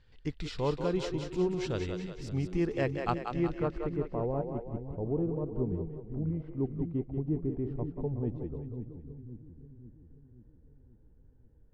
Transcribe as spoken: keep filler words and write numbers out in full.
একটি সরকারি সূত্র অনুসারে, স্মিথের এক আত্মীয়ের কাছ থেকে পাওয়া একটি খবরের মাধ্যমে পুলিশ লোকটিকে খুঁজে পেতে সক্ষম হয়েছিল।